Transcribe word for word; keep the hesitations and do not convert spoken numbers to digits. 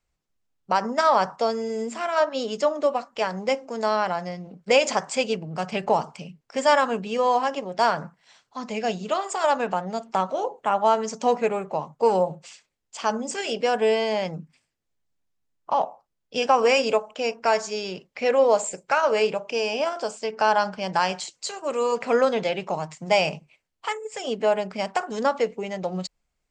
만나왔던 사람이 이 정도밖에 안 됐구나라는 내 자책이 뭔가 될 것 같아. 그 사람을 미워하기보단, 아, 내가 이런 사람을 만났다고? 라고 하면서 더 괴로울 것 같고, 잠수 이별은, 어, 얘가 왜 이렇게까지 괴로웠을까? 왜 이렇게 헤어졌을까랑 그냥 나의 추측으로 결론을 내릴 것 같은데, 환승 이별은 그냥 딱 눈앞에 보이는 너무